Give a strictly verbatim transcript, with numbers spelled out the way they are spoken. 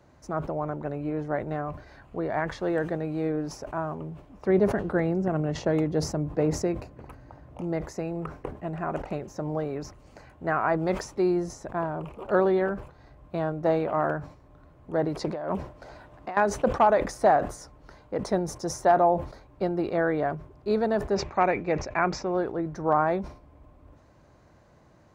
It's not the one I'm going to use right now. We actually are going to use um, three different greens, and I'm going to show you just some basic mixing and how to paint some leaves. Now, I mixed these uh, earlier, and they are ready to go. As the product sets, it tends to settle in the area. Even if this product gets absolutely dry,